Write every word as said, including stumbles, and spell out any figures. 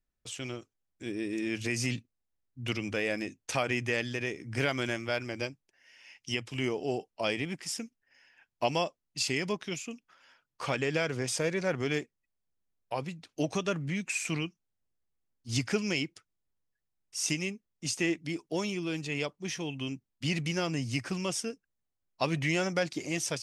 Şunu e, rezil durumda, yani tarihi değerlere gram önem vermeden yapılıyor, o ayrı bir kısım. Ama şeye bakıyorsun, kaleler vesaireler böyle, abi o kadar büyük surun yıkılmayıp senin işte bir on yıl önce yapmış olduğun bir binanın yıkılması, abi dünyanın belki en saçma